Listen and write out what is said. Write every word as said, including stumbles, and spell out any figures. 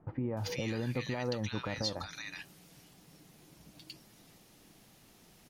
FIA, el evento clave en su carrera.